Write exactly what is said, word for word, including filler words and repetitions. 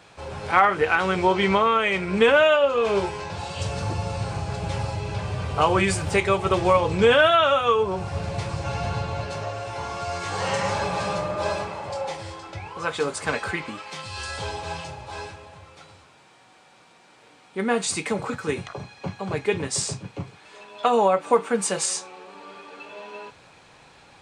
Power of the island will be mine. No! I will use it to take over the world. No! This actually looks kind of creepy. Your Majesty, come quickly. Oh my goodness. Oh, our poor princess.